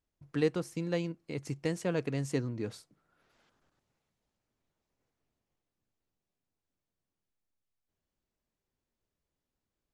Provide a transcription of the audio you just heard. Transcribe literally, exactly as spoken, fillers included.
completo sin la in- existencia o la creencia de un Dios.